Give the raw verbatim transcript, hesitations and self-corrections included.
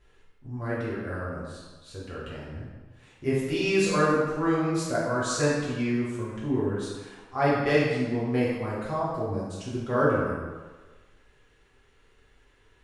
"My dear Aramis," said D'Artagnan, "if these are the prunes that are sent to you from Tours, I beg you will make my compliments to the gardener."